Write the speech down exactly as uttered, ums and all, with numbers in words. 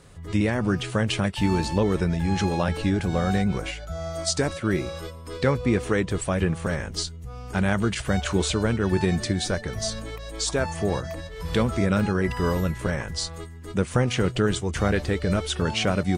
The average French I Q is lower than the usual I Q to learn English. Step three. Don't be afraid to fight in France. An average French will surrender within two seconds. Step four. Don't be an underage girl in France. The French auteurs will try to take an upskirt shot of you